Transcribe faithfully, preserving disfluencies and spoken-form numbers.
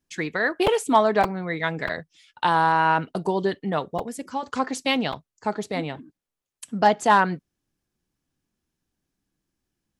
retriever. We had a smaller dog when we were younger. Um, a golden, no, what was it called? Cocker Spaniel, Cocker Spaniel. Mm-hmm. But, um,